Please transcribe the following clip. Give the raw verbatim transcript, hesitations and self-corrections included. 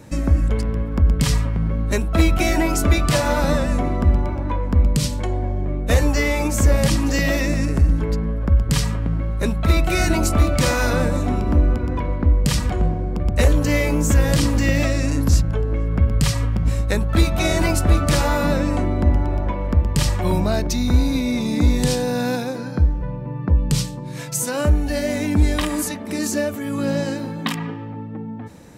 and beginnings begun, endings ended, and beginnings begun, endings ended, and beginnings begun. Oh my dear, Sunday music is everywhere.